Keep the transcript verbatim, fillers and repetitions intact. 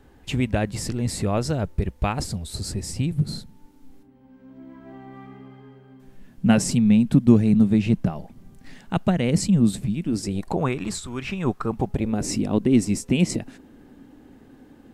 Atividade silenciosa perpassam os sucessivos. Nascimento do reino vegetal. Aparecem os vírus e com eles surgem o campo primacial da existência.